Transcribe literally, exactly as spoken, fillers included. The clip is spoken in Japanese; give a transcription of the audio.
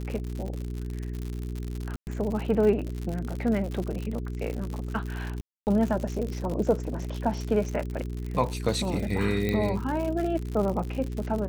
結構乾燥がひどい、なんか去年特にひどくて、なんかあごめんなさい、私しかも嘘つきました。気化式でした、やっぱり。あ、気化式。へえ。そう、ハイブリッドのが結構多分